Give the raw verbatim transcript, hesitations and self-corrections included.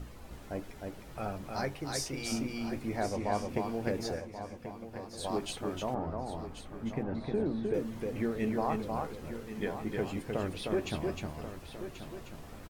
Like, like um, I can I see, see if you have a mono-capable headset, switch turned on, you can assume that, that you're in box, yeah, because you've turned the switch on.